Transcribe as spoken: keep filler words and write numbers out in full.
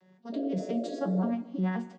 "What do you say to someone?" he asked.